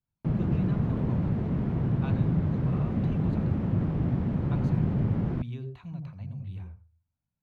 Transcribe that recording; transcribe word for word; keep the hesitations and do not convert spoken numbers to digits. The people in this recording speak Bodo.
खोख्लैना खर'आव आरो गोबां थै गजादों। आं सानो बियो थांना थानाय नंलिया।